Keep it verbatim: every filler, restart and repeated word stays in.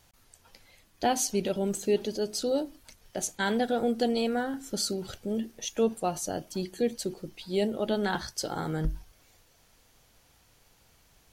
Das wiederum führte dazu, dass andere Unternehmer versuchten, Stobwasser-Artikel zu kopieren oder nachzuahmen.